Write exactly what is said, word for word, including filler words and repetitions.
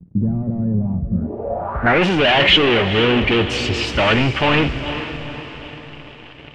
Now this is actually a really good starting point